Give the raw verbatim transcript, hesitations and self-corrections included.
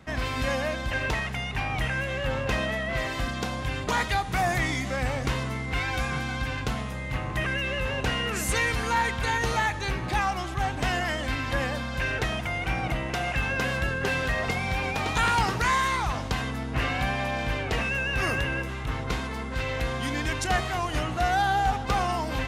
Wake up, baby. Seem like they lightning caught us red-handed. All around. Mm. You need to check on your love bone.